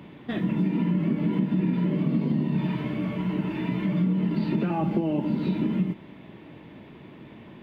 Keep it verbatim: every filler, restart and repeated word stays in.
Star Force